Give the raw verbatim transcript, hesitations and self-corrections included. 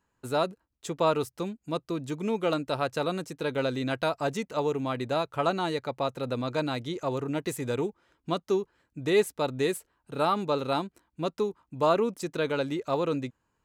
ಆಜಾದ್, ಛುಪಾ ರುಸ್ತುಂ ಮತ್ತು ಜುಗ್ನೂಗಳಂತಹ ಚಲನಚಿತ್ರಗಳಲ್ಲಿ ನಟ ಅಜಿತ್ ಅವರು ಮಾಡಿದ ಖಳನಾಯಕ ಪಾತ್ರದ ಮಗನಾಗಿ ಅವರು ನಟಿಸಿದರು ಮತ್ತು ದೇಸ್ ಪರ್ದೇಸ್, ರಾಮ್ ಬಲರಾಮ್ ಮತ್ತು ಬಾರೂದ್ ಚಿತ್ರಗಳಲ್ಲಿ ಅವರೊಂದಿಗೆ.